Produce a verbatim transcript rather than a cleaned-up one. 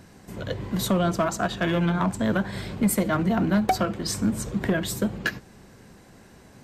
Sorularınız varsa aşağı yorumların altına ya da Instagram D M'den sorabilirsiniz. Öpüyorum sizi.